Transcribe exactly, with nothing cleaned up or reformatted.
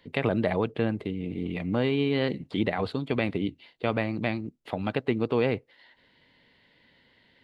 các lãnh đạo ở trên thì mới chỉ đạo xuống cho ban thị cho ban ban phòng marketing của tôi ấy.